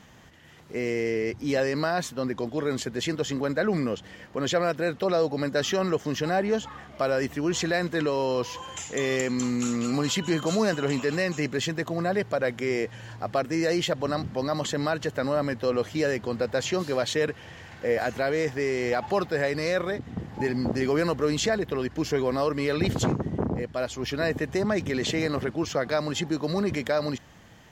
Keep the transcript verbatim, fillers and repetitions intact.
Eh, y además donde concurren setecientos cincuenta alumnos. Bueno, ya van a traer toda la documentación los funcionarios para distribuírsela entre los eh, municipios y comunas, entre los intendentes y presidentes comunales, para que a partir de ahí ya pongamos en marcha esta nueva metodología de contratación que va a ser eh, a través de aportes de A N R del, del gobierno provincial. Esto lo dispuso el gobernador Miguel Lifchit eh, para solucionar este tema y que le lleguen los recursos a cada municipio y comuna y que cada municipio